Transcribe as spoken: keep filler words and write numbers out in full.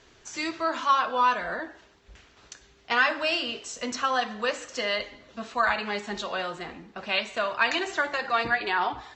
super hot water, and I wait until I've whisked it before adding my essential oils in, okay? So I'm gonna start that going right now.